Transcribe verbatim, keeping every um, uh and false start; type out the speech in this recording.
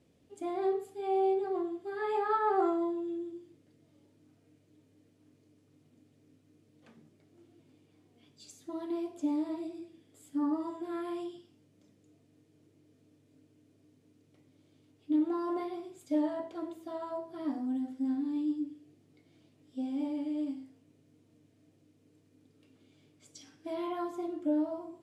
dancing on my own. I just wanna dance all night, and I'm all messed up, I'm so out of line, yeah. Stilettos and broke